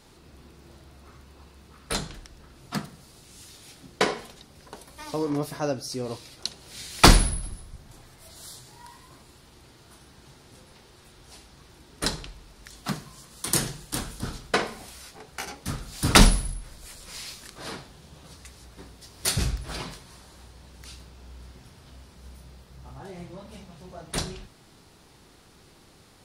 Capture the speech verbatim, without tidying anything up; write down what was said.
اول ما في حدا بالسياره.